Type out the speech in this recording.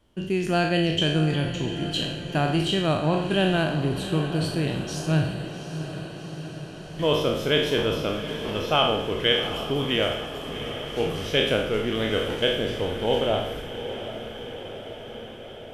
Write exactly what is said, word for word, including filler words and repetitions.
Izlaganje Čedomira Čupića, Tadićeva odbrana ljudskog dostojanstva. Imao sam sreće da sam na samom početku studija, koliko se sećam, to je bilo negdje po petnaestog oktobra,